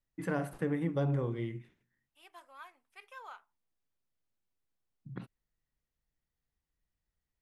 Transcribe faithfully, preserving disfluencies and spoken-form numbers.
इस रास्ते में ही बंद हो गई। हे भगवान, फिर क्या हुआ?